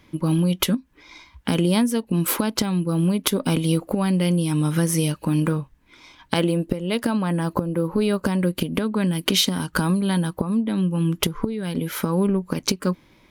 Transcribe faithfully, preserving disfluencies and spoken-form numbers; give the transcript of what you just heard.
mbwa mwitu, alianza kumfuata mbwa mwitu aliyekuwa ndani ya mavazi ya kondoo. Alimpeleka mwana-kondoo huyo kando kidogo na kisha akamla, na kwa muda mbwa mwitu huyo alifaulu katika